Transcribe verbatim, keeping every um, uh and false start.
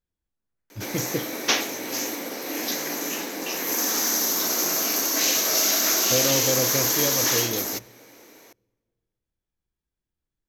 Pero, pero, ¿qué hacía para seguir eso?